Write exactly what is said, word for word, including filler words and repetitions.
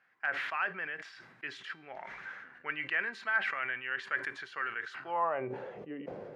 at five minutes is too long. When you get in Smash Run and you're expected to sort of explore and you're